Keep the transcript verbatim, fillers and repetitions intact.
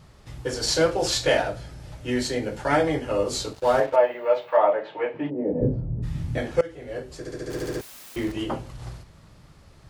is a simple step using the priming hose supplied by U S Products with the unit and hooking it to the